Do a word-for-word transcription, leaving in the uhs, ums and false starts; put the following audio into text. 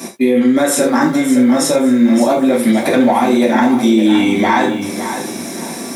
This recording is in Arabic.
مثلا عندي مثلا مقابلة في مكان معين، عندي ميعاد